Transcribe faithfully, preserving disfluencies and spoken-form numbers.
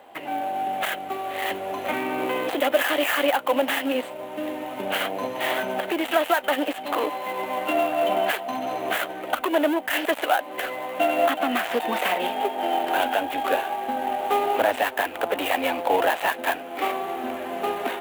Sudah berhari-hari aku menangis. Tapi di sela-sela tangisku, aku menemukan sesuatu. Apa maksudmu, Sari? Kakang juga merasakan kepedihan yang kau rasakan.